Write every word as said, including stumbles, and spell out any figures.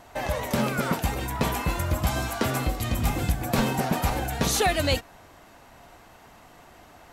Sure to make